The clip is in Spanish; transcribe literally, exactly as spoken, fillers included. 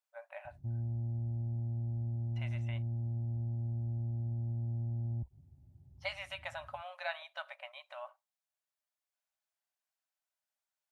Lentejas. Sí, sí, sí. Sí, sí, sí, que son como un granito pequeñito.